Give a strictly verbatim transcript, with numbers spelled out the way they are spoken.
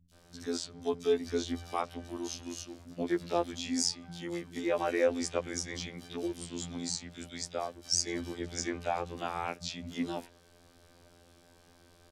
Botânicas de Mato Grosso do Sul. O deputado disse que o I P amarelo está presente em todos os municípios do estado, sendo representado na arte e na